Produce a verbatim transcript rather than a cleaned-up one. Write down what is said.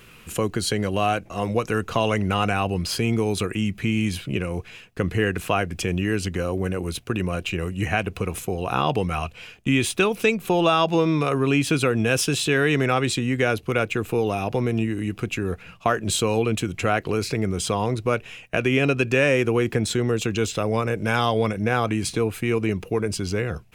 focusing a lot on what they're calling non-album singles or E Ps, you know, compared to five to ten years ago when it was pretty much, you know, you had to put a full album out. Do you still think full album uh, releases are necessary? I mean, obviously you guys put out your full album and you, you put your heart and soul into the track listing and the songs, but at the end of the day, the way consumers are just, I want it now, I want it now, do you still feel the importance is there?